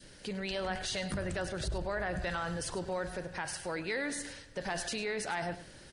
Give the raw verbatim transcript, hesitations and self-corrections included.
In re-election for the Galesburg School Board. I've been on the school board for the past four years. The past two years, I have